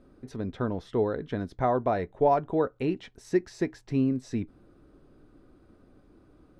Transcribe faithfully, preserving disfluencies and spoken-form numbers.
of internal storage, and it's powered by a quad-core H six sixteen C P U.